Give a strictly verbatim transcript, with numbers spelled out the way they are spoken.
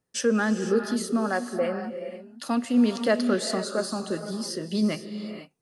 Chemin du Lotissement La Plaine, trente-huit mille quatre cent soixante-dix Vinay.